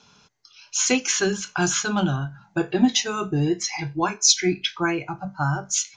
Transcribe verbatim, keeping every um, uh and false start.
Sexes are similar, but immature birds have white streaked grey upperparts